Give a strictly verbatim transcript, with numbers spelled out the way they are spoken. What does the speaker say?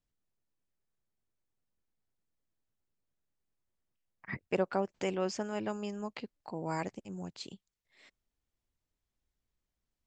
Ay, pero cautelosa no es lo mismo que cobarde, Mochi.